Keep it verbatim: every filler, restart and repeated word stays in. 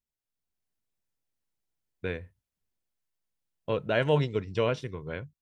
네. 어, 날 먹인 걸 인정하시는 건가요?